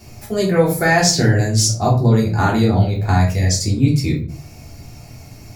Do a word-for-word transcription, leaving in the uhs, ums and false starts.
only grow faster than uploading audio-only podcasts to YouTube.